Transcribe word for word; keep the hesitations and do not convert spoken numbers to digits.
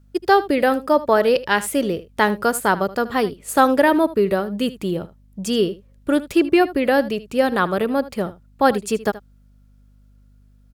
ଶୀତପିଡ଼ଙ୍କ ପରେ ଆସିଲେ ତାଙ୍କ ସାବତ ଭାଇ ସଂଗ୍ରାମପିଡ଼ ଦ୍ୱିତୀୟ, ଯିଏ ପୃଥିବ୍ୟପିଡ଼ ଦ୍ୱିତୀୟ ନାମରେ ମଧ୍ୟ ପରିଚିତ ।